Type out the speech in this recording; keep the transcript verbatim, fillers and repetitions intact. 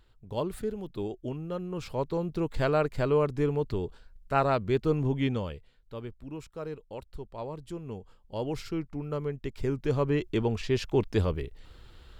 গল্ফের মতো অন্যান্য স্বতন্ত্র খেলার খেলোয়াড়দের মতো তারা বেতনভোগী নয়, তবে পুরস্কারের অর্থ পাওয়ার জন্য অবশ্যই টুর্নামেন্টে খেলতে হবে এবং শেষ করতে হবে।